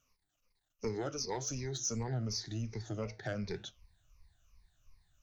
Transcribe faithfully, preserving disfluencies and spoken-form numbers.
The word is also used synonymously with the word pandit.